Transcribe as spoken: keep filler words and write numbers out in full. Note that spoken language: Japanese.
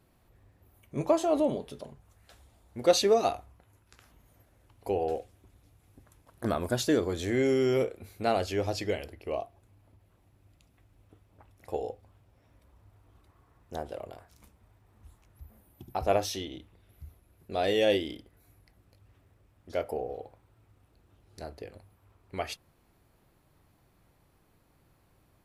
昔はどう思ってたの？昔はこうまあ昔というかこうじゅうなな、じゅうはちぐらいの時はこうなんだろうな、新しいまあ エーアイ がこうなんていうのまあ